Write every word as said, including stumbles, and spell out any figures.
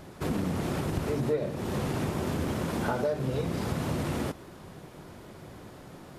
is there. Other means